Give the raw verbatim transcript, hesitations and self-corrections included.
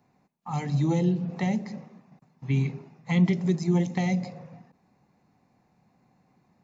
our U L tag. We end it with U L tag.